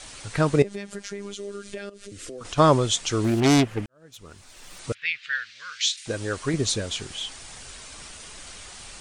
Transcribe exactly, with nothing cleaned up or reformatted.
A company of infantry was ordered down from Fort Thomas to relieve the Guardsmen, but they fared worse than their predecessors.